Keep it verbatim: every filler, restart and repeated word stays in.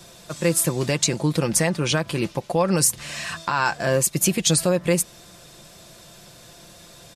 predstavu u Dečijem kulturnom centru Žak ili Pokornost, a specifičnost ove predstave